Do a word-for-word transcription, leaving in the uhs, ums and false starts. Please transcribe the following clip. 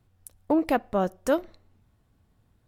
Un cappotto.